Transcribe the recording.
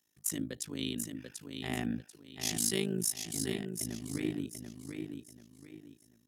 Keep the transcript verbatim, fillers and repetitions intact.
It's in between. It's in between. Um, she sings. She sings in a really, in a really, in a really.